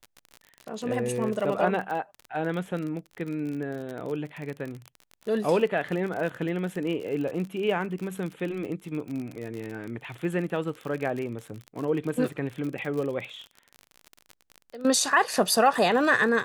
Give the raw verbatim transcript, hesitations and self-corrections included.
عشان ما بحبش آه، محمد طب رمضان. انا انا مثلا ممكن آه، اقول لك حاجه تانية. قولي. اقول لك خلينا خلينا مثلا ايه، لا انت ايه عندك مثلا فيلم انت م... م- يعني متحفزه ان انت عاوزه تتفرجي عليه مثلا، وانا اقول لك مثلا م- اذا كان الفيلم ده حلو ولا وحش. مش عارفة بصراحة، يعني أنا أنا